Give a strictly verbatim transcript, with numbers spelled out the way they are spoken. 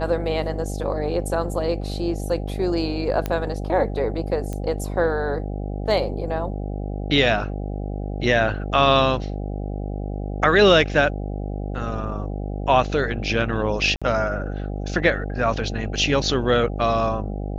another man in the story. It sounds like she's like truly a feminist character because it's her thing, you know? Yeah. Yeah. Um, I really like that uh, author in general. She, uh, I forget the author's name, but she also wrote um,